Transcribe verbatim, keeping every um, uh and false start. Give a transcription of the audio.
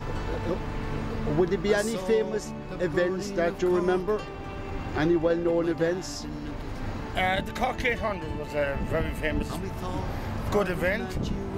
Would there be any famous events that you remember? Any well-known events? Uh, the Cork eight hundred was a very famous, good event.